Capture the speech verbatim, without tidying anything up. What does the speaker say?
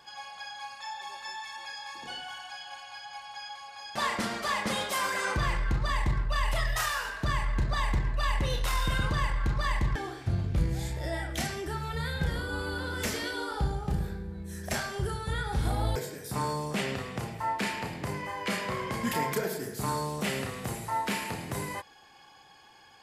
You can't touch this.